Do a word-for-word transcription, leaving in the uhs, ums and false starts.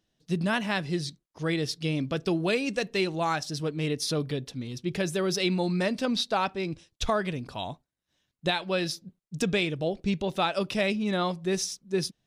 did not have his greatest game, but the way that they lost is what made it so good to me, is because there was a momentum stopping targeting call that was debatable. People thought, okay, you know, this, this